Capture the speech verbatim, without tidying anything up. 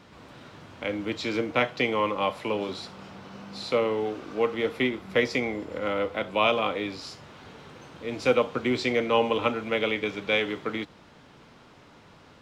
and which is impacting on our flows. So what we are fe- facing uh, at Viola is, instead of producing a normal one hundred megaliters a day, we're producing